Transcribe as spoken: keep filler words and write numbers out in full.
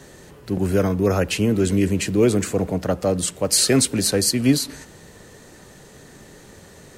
do governador Ratinho em dois mil e vinte e dois, onde foram contratados quatrocentos policiais civis.